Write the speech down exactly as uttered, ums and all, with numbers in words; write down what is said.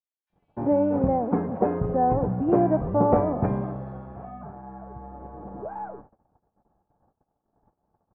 Feeling so beautiful.